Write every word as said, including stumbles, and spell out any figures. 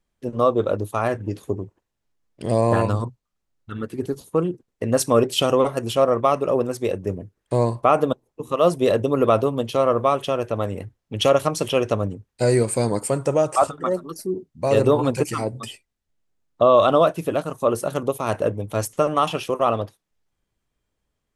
ان هو بيبقى دفعات بيدخلوا. يعني اه. هو لما تيجي تدخل، الناس مواليد شهر واحد لشهر أربعة دول أول ناس بيقدموا. اه. بعد ما يدخلوا خلاص بيقدموا اللي بعدهم من شهر أربعة لشهر تمانية، من شهر خمسة لشهر تمانية. ايوه فاهمك، فانت بقى بعد ما تتخرج يخلصوا بعد ما يقدموا من وقتك تسعة ل اتناشر. يعدي. اه، انا وقتي في الاخر خالص، اخر دفعه هتقدم، فهستنى عشر شهور على ما ادخل.